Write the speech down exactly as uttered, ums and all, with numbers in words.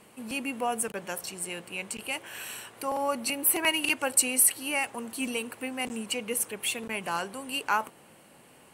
ये भी बहुत ज़बरदस्त चीज़ें होती हैं, ठीक है। तो जिनसे मैंने ये परचेज़ की है उनकी लिंक भी मैं नीचे डिस्क्रिप्शन में डाल दूँगी, आप